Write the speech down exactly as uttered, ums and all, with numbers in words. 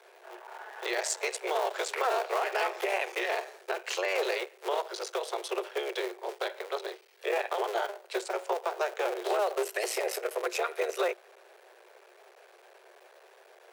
Yes, it's Marcus. Mark, right now? Again? Yeah. Now, clearly, Marcus has got some sort of hoodoo on Beckham, doesn't he? Yeah. I wonder just how far back that goes. Well, there's this incident from a Champions League.